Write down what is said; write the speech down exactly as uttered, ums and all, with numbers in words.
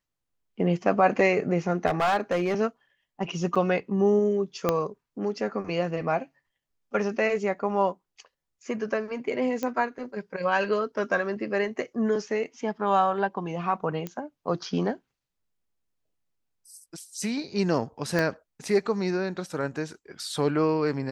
En esta parte de, de Santa Marta y eso, aquí se come mucho, muchas comidas de mar. Por eso te decía como, si tú también tienes esa parte, pues prueba algo totalmente diferente. No sé si has probado la comida japonesa o china. Sí y no. O sea, sí he comido en restaurantes eh, solo eminentemente